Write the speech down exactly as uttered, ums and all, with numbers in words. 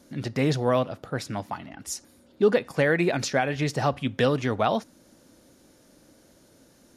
in today's world of personal finance. You'll get clarity on strategies to help you build your wealth,